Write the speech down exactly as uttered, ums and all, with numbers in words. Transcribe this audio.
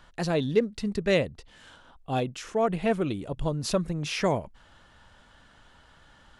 As I limped into bed, I trod heavily upon something sharp.